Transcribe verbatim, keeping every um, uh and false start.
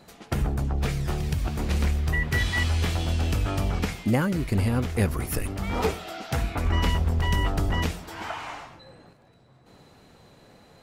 Now you can have everything.